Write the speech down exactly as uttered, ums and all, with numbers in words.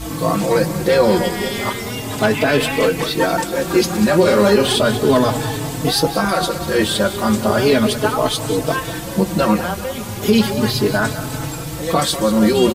kukaan ole teologia tai täystoimisia arkeetisti. Ne voi olla jossain tuolla missä tahansa töissä ja kantaa hienosti vastuuta, mutta ne on ihmisinä kasvanut juuri